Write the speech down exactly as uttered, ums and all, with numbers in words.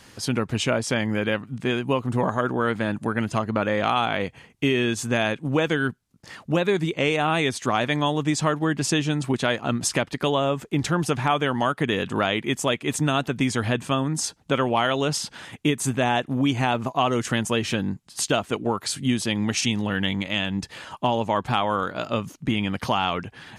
Sundar Pichai saying that ev- the Welcome to Our Hardware event, we're going to talk about A I, is that whether whether the A I is driving all of these hardware decisions, which I, I'm skeptical of, in terms of how they're marketed, right? It's like, it's not that these are headphones that are wireless. It's that we have auto translation stuff that works using machine learning and all of our power of being in the cloud.